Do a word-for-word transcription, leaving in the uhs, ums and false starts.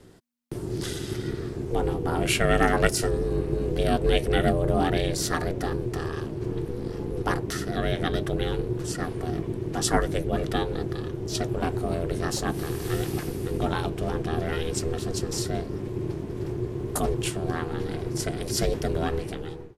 Bueno, ba, hoxe bera galetzen diot nik nire buruari sarritan, eta bart hori galetu nion, pasauritik bueltan, eta sekulako eurikasa, eta nengola autuan, eta hori egin zen bezatzen ze kontxo da, ze egiten dudan nik hemen.